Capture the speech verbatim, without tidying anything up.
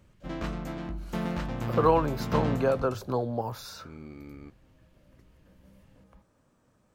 A rolling stone gathers no moss.